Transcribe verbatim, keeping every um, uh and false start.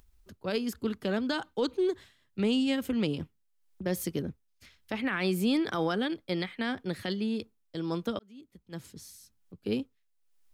كويس، كل الكلام ده قطن مية في المية بس كده. فاحنا عايزين اولا ان احنا نخلي المنطقة دي تتنفس. اوكي